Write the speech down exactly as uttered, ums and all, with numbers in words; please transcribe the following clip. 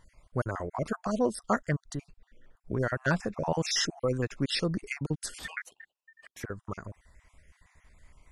When our water bottles are empty, we are not at all sure that we shall be able to observe well.